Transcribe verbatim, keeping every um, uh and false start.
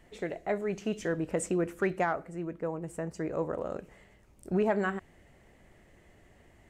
To every teacher because he would freak out because he would go into sensory overload. We have not